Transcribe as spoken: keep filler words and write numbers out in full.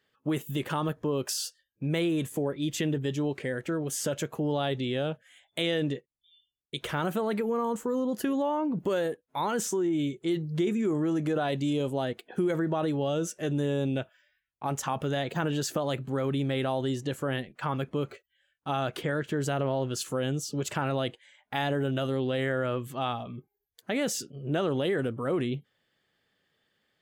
with the comic books made for each individual character was such a cool idea, and it kind of felt like it went on for a little too long, but honestly, it gave you a really good idea of like who everybody was, and then on top of that, it kind of just felt like Brody made all these different comic book uh, characters out of all of his friends, which kind of like added another layer of, um, I guess, another layer to Brody.